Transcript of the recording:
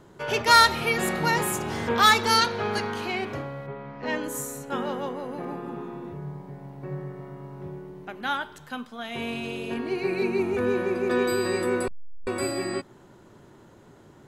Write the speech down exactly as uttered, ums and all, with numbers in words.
He got his quest, I got the kid, and so I'm not complaining.